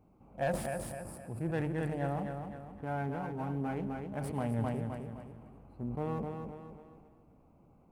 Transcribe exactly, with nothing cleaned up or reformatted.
S उसी तरीके से यहाँ क्या आएगा one by S minus, simple